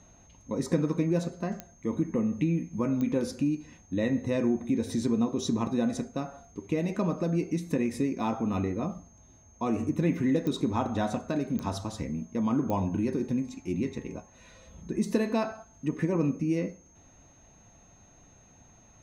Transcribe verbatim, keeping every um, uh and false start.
और इसके अंदर तो कहीं भी आ सकता है, क्योंकि इक्कीस मीटर्स की लेंथ है, रोप की रस्सी से बना हो, तो उससे बाहर तो जा नहीं सकता। तो कहने का मतलब ये इस तरह से आर को ना लेगा और इतना ही फील्ड है तो उसके बाहर जा सकता है, लेकिन खास पास है नहीं, या मान लो बाउंड्री है तो इतनी एरिया चलेगा। तो इस तरह का जो फिगर बनती है